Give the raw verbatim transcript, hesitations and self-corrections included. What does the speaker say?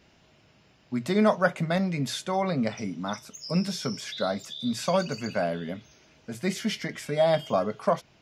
We do not recommend installing a heat mat under substrate inside the vivarium, as this restricts the airflow across.